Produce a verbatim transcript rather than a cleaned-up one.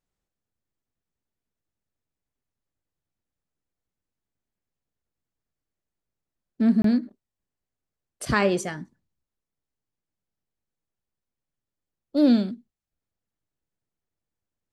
嗯哼，猜一下。嗯